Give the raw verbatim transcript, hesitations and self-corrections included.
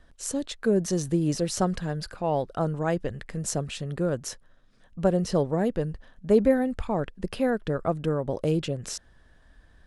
Such goods as these are sometimes called unripened consumption goods, but until ripened, they bear in part the character of durable agents.